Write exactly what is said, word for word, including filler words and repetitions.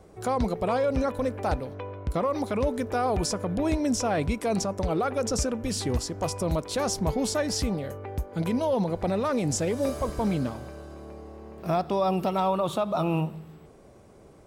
Ikaw makapadayon nga konektado. Karon makaroon kita og usa ka buhing mensahe gikan sa atong alagad sa serbisyo si Pastor Matias Mahusay Senior Ang Ginoo magapanalangin sa imong pagpaminaw. Ato ang tanaw na usab ang